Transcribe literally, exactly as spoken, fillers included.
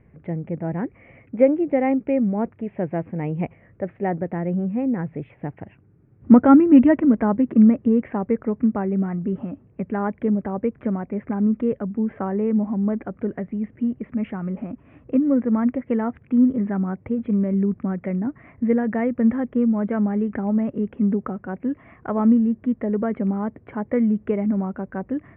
जंग के दौरान जंगी जराइम पे मौत की सजा सुनाई है। तफसीलात बता रही हैं नाजिश सफर। मकामी मीडिया के मुताबिक इनमें एक साबिक रुकन पार्लिमान भी हैं। इतलात के मुताबिक जमात इस्लामी के अबू साले मोहम्मद अब्दुल अजीज भी इसमें शामिल हैं। इन मुल्ज़िमान के खिलाफ तीन इल्ज़ामात थे, जिनमें लूटमार करना, जिला गाईबंधा के मौजा माली गांव में एक हिंदू का कातिल, अवामी लीग की तलबा जमात छात्र लीग के रहनुमा का कातिल,